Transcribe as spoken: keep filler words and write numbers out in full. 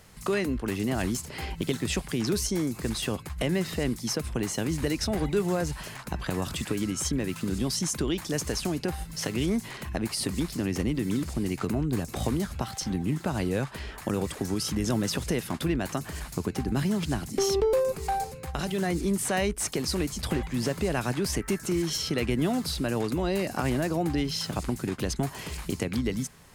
Cohen pour les généralistes et quelques surprises aussi, comme sur M F M qui s'offre les services d'Alexandre Devoise. Après avoir tutoyé les cimes avec une audience historique, la station étoffe sa grille avec celui qui dans les années deux mille prenait les commandes de la première partie de Nulle part ailleurs. On le retrouve aussi désormais sur T F un tous les matins aux côtés de Marie-Ange Nardi. Radio neuf Insight, quels sont les titres les plus zappés à la radio cet été ? Et la gagnante, malheureusement, est Ariana Grande. Rappelons que le classement établit la liste